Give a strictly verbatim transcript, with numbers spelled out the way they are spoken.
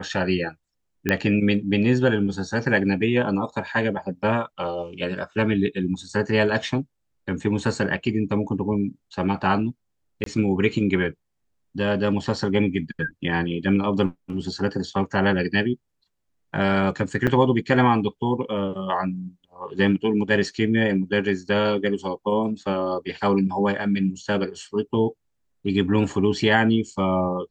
عليه يعني. لكن من بالنسبه للمسلسلات الاجنبيه، انا اكتر حاجه بحبها آه يعني الافلام اللي المسلسلات اللي هي الاكشن. كان في مسلسل اكيد انت ممكن تكون سمعت عنه، اسمه بريكنج باد. ده ده مسلسل جامد جدا يعني، ده من افضل المسلسلات اللي اتفرجت عليها الاجنبي. آه كان فكرته برضه بيتكلم عن دكتور، آه عن زي ما تقول مدرس كيمياء. المدرس ده جاله سرطان، فبيحاول ان هو يأمن مستقبل اسرته، يجيب لهم فلوس يعني. ف